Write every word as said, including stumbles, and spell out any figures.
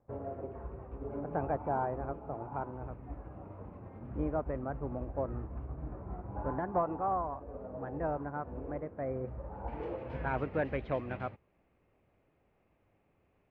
พระสังกัจจายนะครับสองพันนะครับนี่ก็เป็นวัตถุมงคลส่วนด้านบนก็เหมือนเดิมนะครับไม่ได้ไปพาเพื่อนๆไปชมนะครับ